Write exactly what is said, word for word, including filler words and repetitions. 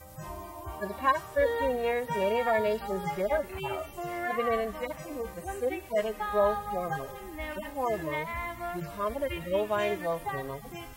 For the past thirteen years, many of our nation's dairy cows have been injected with the synthetic growth hormone, the hormone, recombinant bovine growth hormone,